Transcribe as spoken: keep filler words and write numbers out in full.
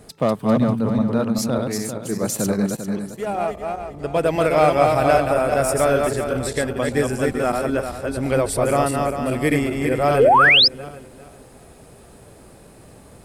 په افغاني او درمندانو سره پرې بسله ده. بیا د بده مرغه هغه حالات دا سراج چې د مسکن په دې ځای داخل زموږ د استادان ملګری راغلل